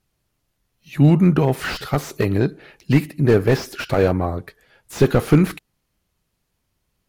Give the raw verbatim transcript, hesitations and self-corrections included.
Judendorf-Straßengel liegt in der Weststeiermark, circa fünf